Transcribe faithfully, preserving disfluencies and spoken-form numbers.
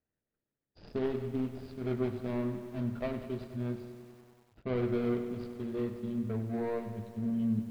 So beats revolution and consciousness, further escalating the war between